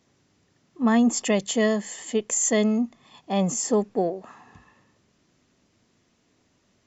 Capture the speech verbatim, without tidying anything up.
Mind Stretcher Frixion and So Pho